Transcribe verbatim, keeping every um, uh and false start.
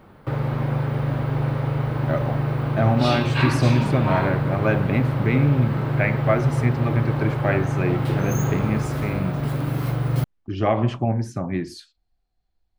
É uma instituição missionária. Ela é bem, bem, tá em quase cento e noventa e três países aí. Ela é bem assim, jovens com missão, isso.